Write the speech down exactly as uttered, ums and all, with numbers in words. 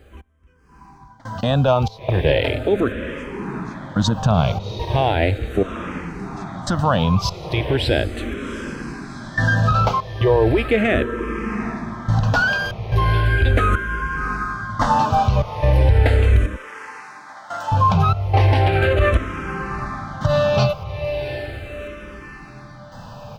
And on Saturday, over is at times high for of rain, fifty percent. Your week ahead.